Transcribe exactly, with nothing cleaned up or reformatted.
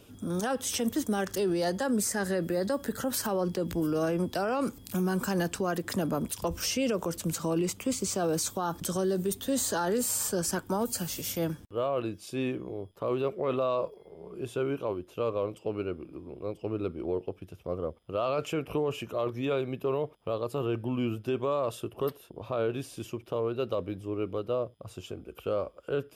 რავთ, ჩემთვის მარტივია და მისაღებია და ვფიქრობ სავალდებულოა, იმიტომ რომ მანქანა თუ არ იქნება მწყობრში, როგორც მძღოლისთვის, ისევე სხვა მძღოლებისთვის არის საკმაოდ საშიში. რა არიცი, თავიდან ყველა ესე ვიყავით რა განწყობილები უარყოფითად, მაგრამ რაღაც შემთხვევაში კარგია, იმიტომ რომ რაღაცა რეგულირდება, ასე ვთქვათ, ჰაერის სისუფთავე და დაბინძურება და ასე შემდეგ რა. ერთ